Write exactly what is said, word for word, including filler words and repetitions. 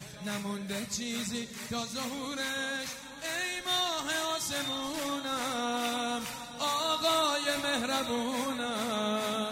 نمونده چیزی تا ظهورش، ای ماه آسمونم، آقای مهربونم.